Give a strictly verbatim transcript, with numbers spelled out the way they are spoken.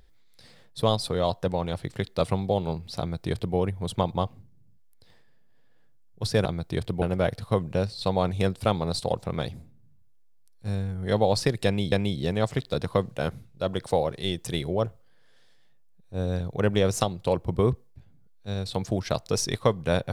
så ansåg jag att det var när jag fick flytta från barndomshemmet i Göteborg hos mamma. Och sedan till Göteborg iväg till Skövde som var en helt främmande stad för mig. Jag var cirka nio nio när jag flyttade till Skövde. Där jag blev kvar i tre år. Och det blev samtal på B U P som fortsattes i Skövde